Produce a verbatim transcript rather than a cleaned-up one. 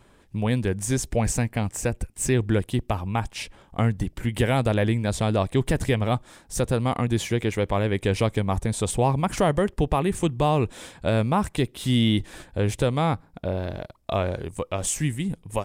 Une moyenne de dix virgule cinquante-sept tirs bloqués par match. Un des plus grands dans la Ligue nationale de hockey. Au quatrième rang, certainement un des sujets que je vais parler avec Jacques Martin ce soir. Mark Schreibert pour parler football. Euh, Marc qui, euh, justement, euh, a, a suivi, va